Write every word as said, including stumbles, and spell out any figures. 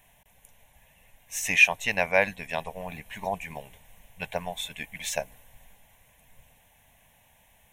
Ces chantiers navals deviendront les plus grands du monde, notamment ceux de Ulsan.